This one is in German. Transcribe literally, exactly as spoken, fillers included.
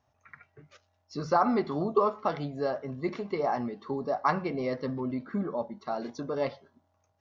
Zusammen mit Rudolf Pariser entwickelte er eine Methode, angenäherte Molekülorbitale zu berechnen.